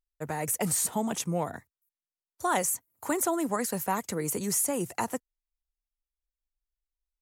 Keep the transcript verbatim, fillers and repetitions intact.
bags, and so much more. Plus, Quince only works with factories that use safe, ethical